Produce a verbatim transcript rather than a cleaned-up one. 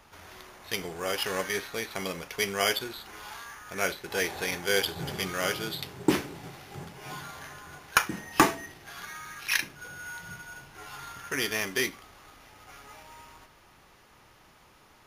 single rotor obviously, some of them are twin rotors. I notice the D C inverters are twin rotors. Pretty damn big.